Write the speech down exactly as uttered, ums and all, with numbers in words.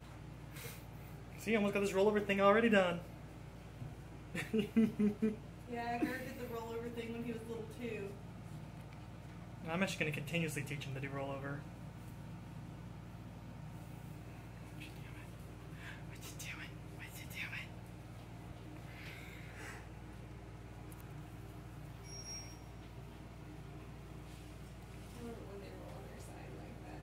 See, almost got this rollover thing already done. Yeah, Garrett did the rollover thing when he was little too. I'm actually going to continuously teach him to do rollover. What you doing? What you doing? I love it when they roll on their side like that.